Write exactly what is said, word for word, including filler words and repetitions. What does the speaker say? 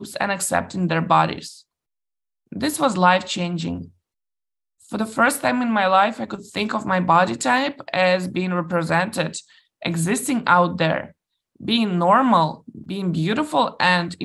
and accepting their bodies. This was life-changing. For the first time in my life, I could think of my body type as being represented, existing out there, being normal, being beautiful, and